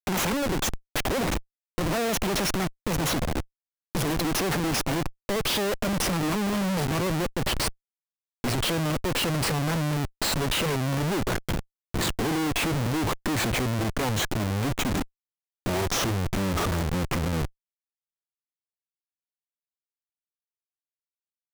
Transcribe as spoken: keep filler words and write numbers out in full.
Следует, подвалась процессна значительно. За этими цифрами стоит общее эмоциональное здоровье общества. Изучение общенациональной случайной выборки с более чем двух тысяч американских детей и оценки их родителей